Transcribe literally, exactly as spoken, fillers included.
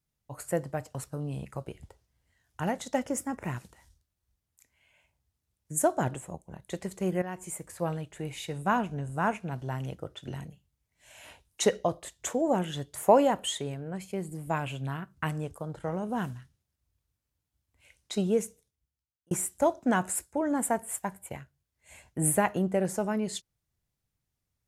bo chce dbać o spełnienie kobiety. Ale czy tak jest naprawdę? Zobacz w ogóle, czy ty w tej relacji seksualnej czujesz się ważny, ważna dla niego czy dla niej. Czy odczuwasz, że twoja przyjemność jest ważna, a nie kontrolowana? Czy jest istotna wspólna satysfakcja, zainteresowanie